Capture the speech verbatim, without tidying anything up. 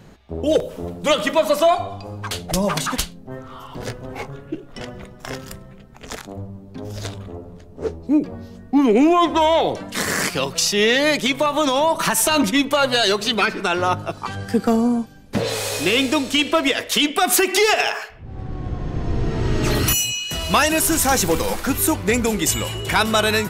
오! 누나 김밥 쌌어? 야 맛있겠다. 오! 너무 맛있다. 역시 김밥은 어 갓산 김밥이야. 역시 맛이 달라. 그거 냉동 김밥이야. 김밥 새끼야. 마이너스 사십오 도 급속 냉동 기술로 간 마르는